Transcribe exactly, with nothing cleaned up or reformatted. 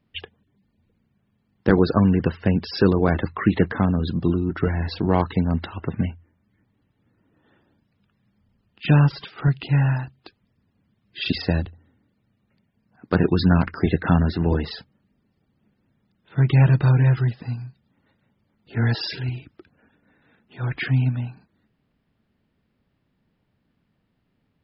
There was only the faint silhouette of Krita Kano's blue dress rocking on top of me. "Just forget," she said, but it was not Krita Kano's voice. "Forget about everything. You're asleep. You're dreaming."